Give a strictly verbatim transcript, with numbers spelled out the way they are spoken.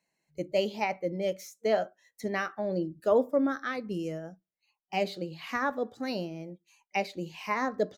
that they had the next step to not only go from an idea, actually have a plan, actually have the